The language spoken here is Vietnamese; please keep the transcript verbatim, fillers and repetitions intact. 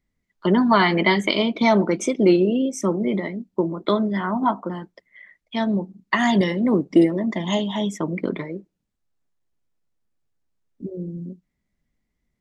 Ở nước ngoài người ta sẽ theo một cái triết lý sống gì đấy của một tôn giáo, hoặc là theo một ai đấy nổi tiếng, em thấy hay hay sống kiểu đấy. Ừ.